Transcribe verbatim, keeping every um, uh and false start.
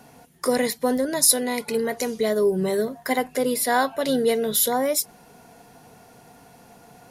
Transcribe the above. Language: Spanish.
Corresponde a una zona de clima templado húmedo, caracterizado por inviernos suaves y frescos.